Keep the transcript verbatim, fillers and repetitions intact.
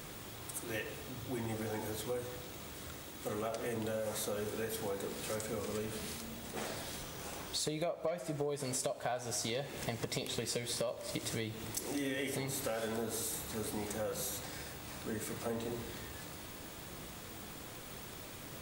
that when everything his way. And uh, so that's why I got the trophy, I believe. So you got both your boys in stock cars this year, and potentially Sue stocks yet to be. Yeah, Ethan's starting his, his new cars ready for painting.